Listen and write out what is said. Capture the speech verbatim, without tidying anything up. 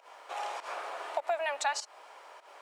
Po pewnym czasie